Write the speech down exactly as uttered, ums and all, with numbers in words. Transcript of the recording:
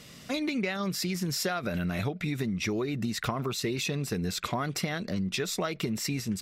Winding down season seven, and I hope you've enjoyed these conversations and this content. And just like in seasons